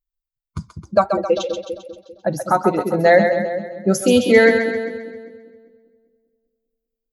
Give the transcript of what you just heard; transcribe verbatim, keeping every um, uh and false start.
documentation. I just copied it from there. You'll see here